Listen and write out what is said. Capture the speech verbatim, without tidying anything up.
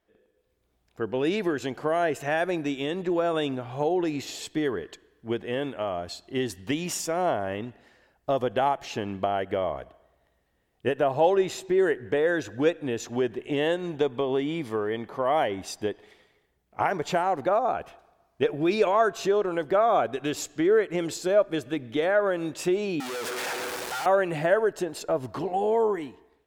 For believers in Christ, having the indwelling Holy Spirit within us is the sign of adoption by God. That the Holy Spirit bears witness within the believer in Christ that I'm a child of God, that we are children of God, that the Spirit Himself is the guarantee of our inheritance of glory.